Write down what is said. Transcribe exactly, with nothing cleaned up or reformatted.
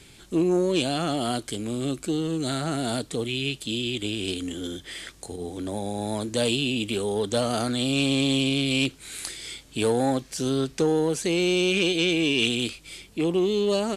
うやくむくが取りきれぬこの大量だね。四つとせ夜は